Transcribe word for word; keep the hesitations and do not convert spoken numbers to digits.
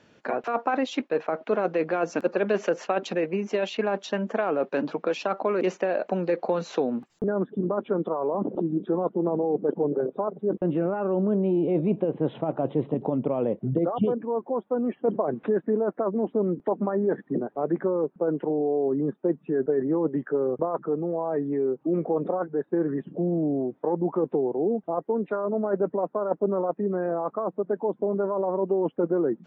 gaz. Apare și pe factura de gaz că trebuie să-ți faci revizia și la centrală, pentru că și acolo este punct de consum. Ne-am schimbat centrala, achiziționat una nouă pe condensație. În general, românii evită să-și facă aceste controle. De da, ce? Pentru că costă niște bani. Chestiile astea nu sunt tocmai ieftine. Adică pentru o inspecție periodică, dacă nu ai un contract de serviciu cu producătorul, atunci numai deplasarea până la tine acasă te costă undeva la vreo două sute de lei.